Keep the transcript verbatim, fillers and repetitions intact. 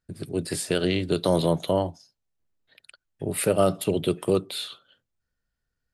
ou des séries de temps en temps, ou faire un tour de côte.